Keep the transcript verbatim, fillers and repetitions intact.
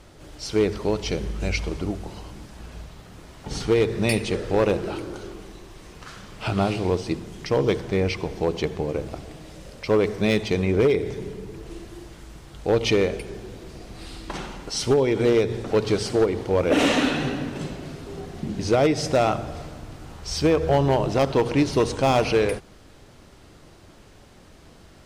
Svijet hoće nešto drugo. Svijet neće poredak. A nažalost i čovjek teško hoće poredak. Čovjek neće ni red. Hoće svoj red, hoće svoj poredak. I zaista sve ono, zato Hristos kaže